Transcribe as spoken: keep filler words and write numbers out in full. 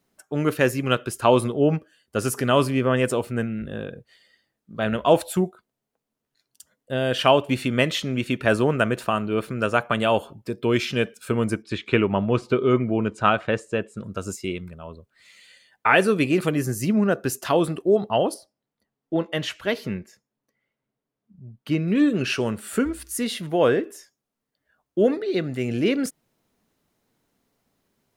ungefähr siebenhundert bis tausend Ohm. Das ist genauso, wie wenn man jetzt auf einen, äh, bei einem Aufzug äh, schaut, wie viele Menschen, wie viele Personen da mitfahren dürfen. Da sagt man ja auch, der Durchschnitt fünfundsiebzig Kilo. Man musste irgendwo eine Zahl festsetzen und das ist hier eben genauso. Also, wir gehen von diesen siebenhundert bis tausend Ohm aus und entsprechend genügen schon fünfzig Volt, um eben den Lebens